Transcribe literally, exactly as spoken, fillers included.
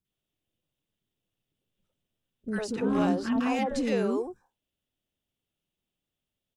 First it was, I had two.